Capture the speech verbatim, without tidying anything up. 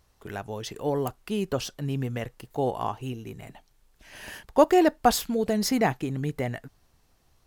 Kyllä voisi olla. Kiitos, nimimerkki K A Hillinen. Kokeilepas muuten sinäkin, miten